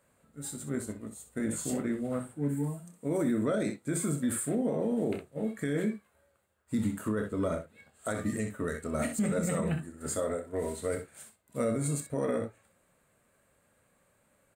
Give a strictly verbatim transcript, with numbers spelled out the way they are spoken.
This is, where's it, what's page forty-one? forty-one. Oh, you're right. This is before. Oh, okay. He'd be correct a lot. I'd be incorrect a lot. So that's how that's how that rolls, right? Uh, this is part of